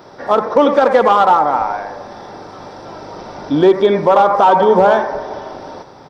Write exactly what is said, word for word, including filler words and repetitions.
और खुल करके बाहर आ रहा है। लेकिन बड़ा ताजुब है